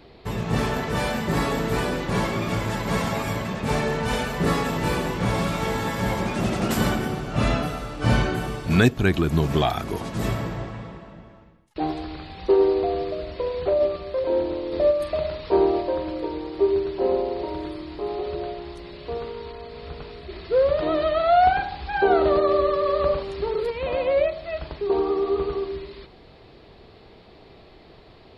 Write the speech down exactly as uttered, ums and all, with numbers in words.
Nepregledno blago.